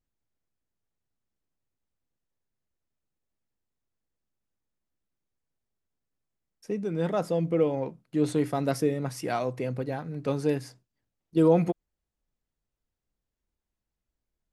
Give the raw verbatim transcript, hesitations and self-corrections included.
Sí, tenés razón, pero yo soy fan de hace demasiado tiempo ya. Entonces, llegó un punto.